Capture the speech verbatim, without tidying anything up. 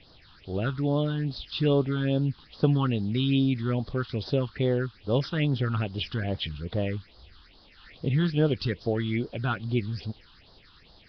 loved ones, children, someone in need, your own personal self-care. Those things are not distractions, okay? And here's another tip for you about getting